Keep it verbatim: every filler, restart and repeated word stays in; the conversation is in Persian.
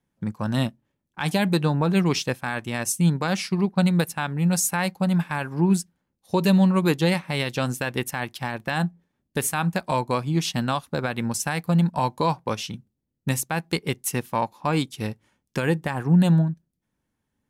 میکنه. اگر به دنبال رشد فردی هستیم باید شروع کنیم به تمرین و سعی کنیم هر روز خودمون رو به جای هیجان زده تر کردن به سمت آگاهی و شناخت ببریم و سعی کنیم آگاه باشیم نسبت به اتفاقهایی که داره درونمون